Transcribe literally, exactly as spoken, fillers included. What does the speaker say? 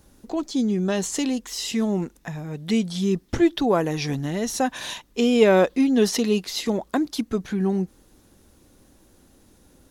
continue ma sélection euh, dédiée plutôt à la jeunesse et euh, une sélection un petit peu plus longue